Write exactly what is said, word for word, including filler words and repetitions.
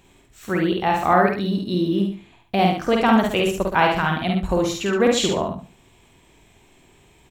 free, F R E E, and click on the Facebook icon and post your ritual.